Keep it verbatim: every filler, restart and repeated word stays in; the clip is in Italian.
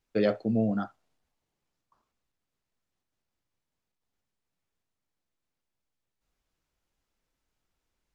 li accomuna.